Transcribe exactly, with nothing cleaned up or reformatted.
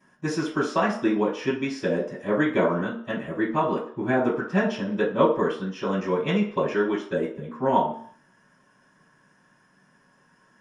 This is precisely what should be said to every government and every public, who have the pretension that no person shall enjoy any pleasure which they think wrong.